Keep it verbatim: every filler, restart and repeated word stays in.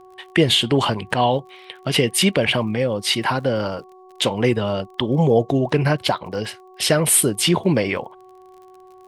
辨识度很高，而且基本上没有其他的种类的毒蘑菇跟它长得相似，几乎没有。